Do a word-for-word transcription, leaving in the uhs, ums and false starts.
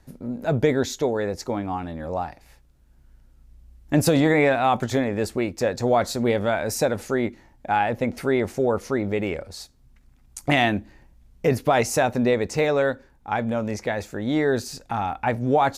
a bigger story that's going on in your life. And so you're going to get an opportunity this week to, to watch. We have a set of free, uh, I think three or four free videos. And it's by Seth and David Taylor. I've known these guys for years. Uh, I've watched